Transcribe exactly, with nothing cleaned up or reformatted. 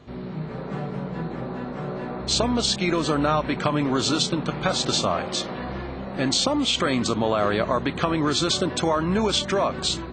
Some mosquitoes are now becoming resistant to pesticides, and some strains of malaria are becoming resistant to our newest drugs.